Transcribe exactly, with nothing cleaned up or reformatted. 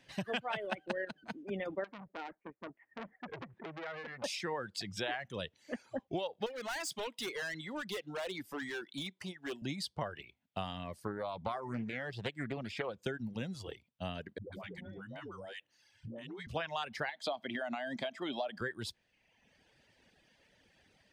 He'll probably like wear, you know, Birkenstocks or something. He'll be out here in shorts, exactly. Well, when we last spoke to you, Aaron, you were getting ready for your E P release party uh, for uh, Barroom Mirrors. I think you were doing a show at Third and Lindsley, uh, if I can remember right. And we playing a lot of tracks off it here on Iron Country with a lot of great response.